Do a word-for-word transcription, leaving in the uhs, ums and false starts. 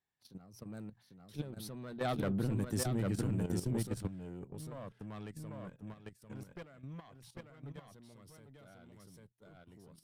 som en klubb som det aldrig har brunnit i så mycket som nu, så mycket som nu och så möter man liksom, man liksom eller spelar en match, spelar en match som på ganska många sätt är liksom